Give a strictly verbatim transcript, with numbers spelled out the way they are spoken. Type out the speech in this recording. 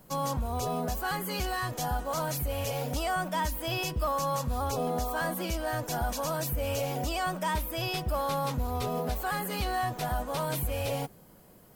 Mo fancy wanga bose nionga ziko mo fancy wanga bose nionga ziko mo fancy wanga bose